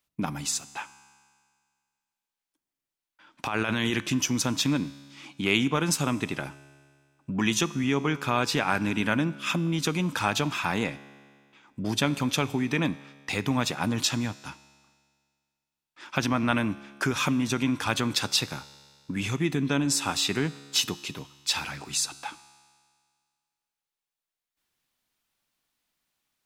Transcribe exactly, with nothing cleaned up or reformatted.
남아있었다. 반란을 일으킨 중산층은 예의 바른 사람들이라 물리적 위협을 가하지 않으리라는 합리적인 가정하에 무장경찰 호위대는 대동하지 않을 참이었다. 하지만 나는 그 합리적인 가정 자체가 위협이 된다는 사실을 지독히도 잘 알고 있었다.